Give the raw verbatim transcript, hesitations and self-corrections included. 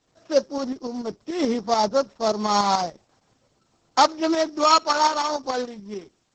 से पूरी उम्मत की हिफाजत फरमाए। अब जो मैं दुआ पढ़ा रहा हूँ पढ़ लीजिए।